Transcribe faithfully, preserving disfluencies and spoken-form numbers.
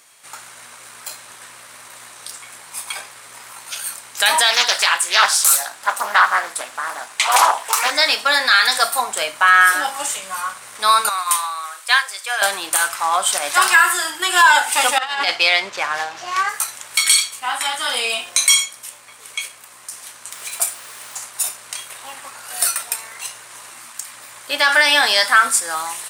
珍珍那个夹子要死了，它碰到它的嘴巴了。珍珍，你不能拿那个碰嘴巴。真的不行吗 ？No no， 这样子就有你的口水。用夹子那个圈圈。就不能给别人夹了。夹子在这里。丽达不能用你的汤匙哦。